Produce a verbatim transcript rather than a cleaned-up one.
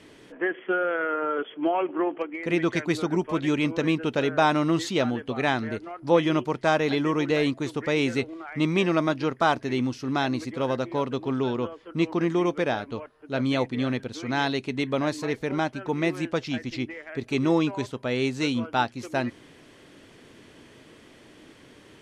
Credo che questo gruppo di orientamento talebano non sia molto grande. Vogliono portare le loro idee in questo paese. Nemmeno la maggior parte dei musulmani si trova d'accordo con loro, né con il loro operato. La mia opinione personale è che debbano essere fermati con mezzi pacifici, perché noi in questo paese, in Pakistan,